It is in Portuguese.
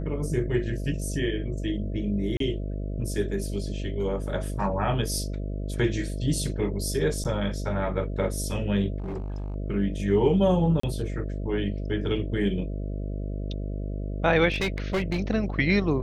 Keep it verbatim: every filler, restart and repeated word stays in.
Para você foi difícil, não sei, entender, não sei até se você chegou a, a falar, mas foi difícil para você essa, essa adaptação aí para o idioma ou não? Você achou que foi, que foi tranquilo? Ah, eu achei que foi bem tranquilo.